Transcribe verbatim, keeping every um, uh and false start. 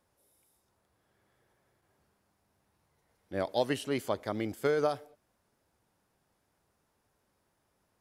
Now, obviously, if I come in further,